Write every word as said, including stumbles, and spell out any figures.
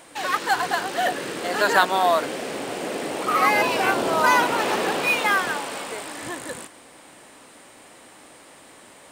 Eso es amor.